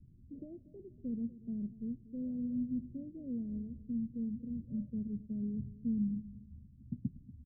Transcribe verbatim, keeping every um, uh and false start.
Dos terceras partes de la longitud del lago se encuentran en territorio chino.